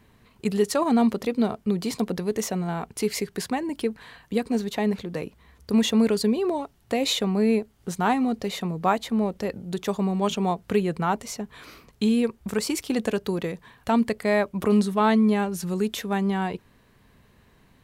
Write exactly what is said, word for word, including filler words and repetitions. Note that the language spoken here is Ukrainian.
І для цього нам потрібно ну, дійсно подивитися на цих всіх письменників як на звичайних людей. Тому що ми розуміємо те, що ми знаємо, те, що ми бачимо, те, до чого ми можемо приєднатися. І в російській літературі там таке бронзування, звеличування.